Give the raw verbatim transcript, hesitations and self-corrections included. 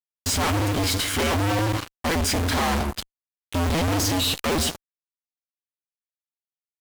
Sang ist ferner ein Zitat, in dem es sich als